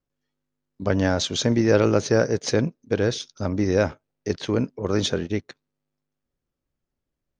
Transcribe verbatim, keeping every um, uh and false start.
Baina zuzenbidea eraldatzea ez zen, berez, lanbidea, ez zuen ordainsaririk.